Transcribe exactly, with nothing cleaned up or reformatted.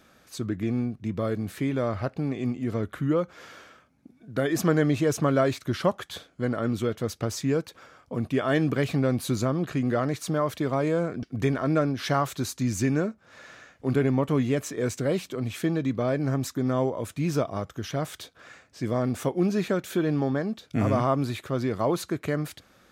zu Beginn die beiden Fehler hatten in ihrer Kür. Da ist man nämlich erstmal leicht geschockt, wenn einem so etwas passiert. Und die einen brechen dann zusammen, kriegen gar nichts mehr auf die Reihe. Den anderen schärft es die Sinne. Unter dem Motto, jetzt erst recht. Und ich finde, die beiden haben es genau auf diese Art geschafft. Sie waren verunsichert für den Moment, mhm. aber haben sich quasi rausgekämpft.